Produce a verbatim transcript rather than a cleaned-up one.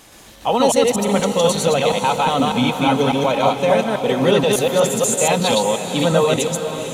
I wouldn't say it's pretty much closer to like a half pound of beef, not really quite up there, but it really does feel substantial, even though it's